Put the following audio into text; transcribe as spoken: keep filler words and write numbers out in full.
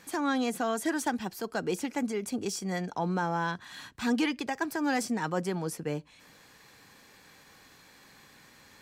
상황에서 새로 산 밥솥과 매실단지를 챙기시는 엄마와 방귀를 끼다 깜짝 놀라신 아버지의 모습에